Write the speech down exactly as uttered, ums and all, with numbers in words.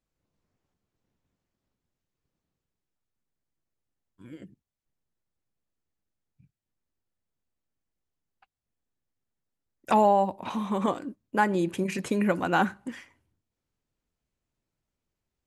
嗯，哦，那你平时听什么呢？